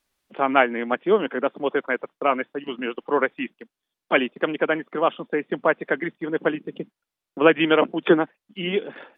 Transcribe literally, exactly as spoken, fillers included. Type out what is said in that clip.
национальными мотивами, когда смотрит на этот странный союз между пророссийским политиком, никогда не скрывавшим своей симпатии к агрессивной политике Владимира Путина, и